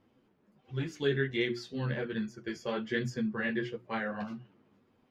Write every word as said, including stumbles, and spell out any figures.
Police later gave sworn evidence that they saw Jensen brandish a firearm.